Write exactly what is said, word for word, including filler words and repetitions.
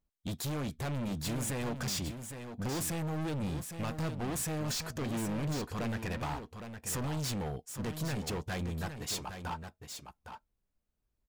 勢い民に重税を課し、暴政の上にまた暴政を敷くという無理を取らなければ、その維持もできない状態になってしまった。